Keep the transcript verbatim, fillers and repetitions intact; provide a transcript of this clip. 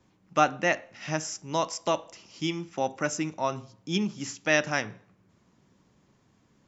but that has not stopped him for pressing on in his spare time